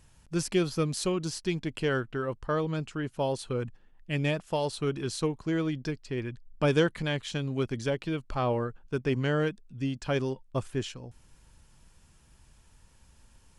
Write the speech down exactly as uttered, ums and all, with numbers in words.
This gives them so distinct a character of parliamentary falsehood, and that falsehood is so clearly dictated by their connection with executive power that they merit the title official.